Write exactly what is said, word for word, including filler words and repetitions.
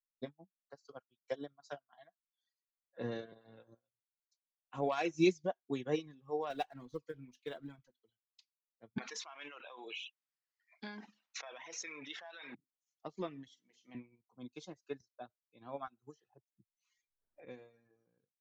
customer بيتكلم مثلًا معانا آآ هو عايز يسبق ويبين اللي هو لأ أنا وصلت للمشكلة قبل ما أنت تقولها، طب ما تسمع منه الأول. إمم. فباحس إن دي فعلًا أصلًا مش مش من communication skills بتاعته، يعني هو ما عندهوش الحتة دي. آآ